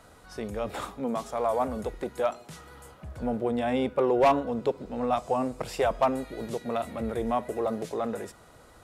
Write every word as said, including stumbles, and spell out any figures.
sehingga memaksa lawan untuk tidak mempunyai peluang untuk melakukan persiapan untuk menerima pukulan-pukulan dari